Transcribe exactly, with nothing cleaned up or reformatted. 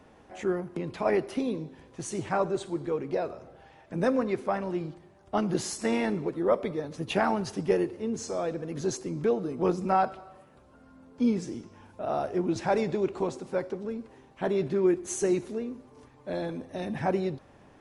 The entire team to see how this would go together. And then when you finally understand what you're up against, the challenge to get it inside of an existing building was not easy. Uh, it was, how do you do it cost effectively? How do you do it safely? And, and how do you